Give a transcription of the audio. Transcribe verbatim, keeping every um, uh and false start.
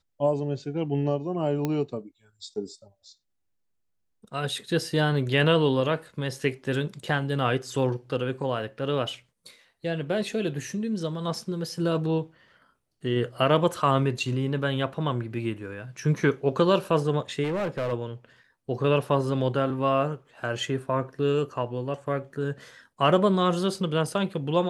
Bazı meslekler bunlardan ayrılıyor tabii ki yani ister istemez. Açıkçası yani genel olarak mesleklerin kendine ait zorlukları ve kolaylıkları var. Yani ben şöyle düşündüğüm zaman aslında mesela bu e, araba tamirciliğini ben yapamam gibi geliyor ya. Çünkü o kadar fazla ma- şeyi var ki arabanın. O kadar fazla model var. Her şey farklı. Kablolar farklı. Arabanın arızasını ben sanki bulamam.